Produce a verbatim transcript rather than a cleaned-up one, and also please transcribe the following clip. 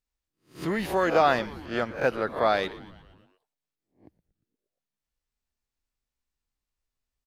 Three for a dime, the young peddler cried.